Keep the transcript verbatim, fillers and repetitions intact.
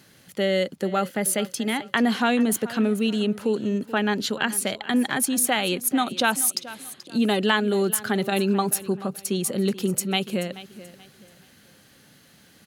the, the welfare safety net, and a home has become a really important financial asset. And as you say, it's not just, you know, landlords kind of owning multiple properties and looking to make a